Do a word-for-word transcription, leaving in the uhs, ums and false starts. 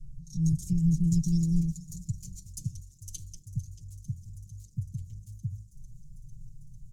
I'll have to figure out how to put it back together later.